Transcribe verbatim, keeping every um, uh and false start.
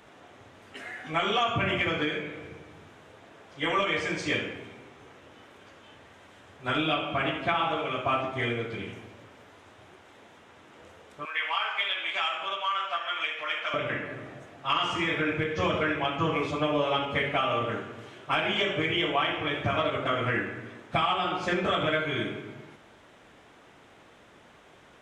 நல்லா படிக்கிறது எவ்வளவு எசென்சியல். நல்லா படிக்காதவங்களை பார்த்து கேளுங்க தெரியும். தன்னுடைய வாழ்க்கையில மிக அற்புதமான தருணங்களை தொலைத்தவர்கள், ஆசிரியர்கள், பெற்றோர்கள், மற்றவர்கள் சொன்ன போதெல்லாம் கேட்காதவர்கள், அரிய பெரிய வாய்ப்புகளை தவறவிட்டவர்கள், காலம் சென்ற பிறகு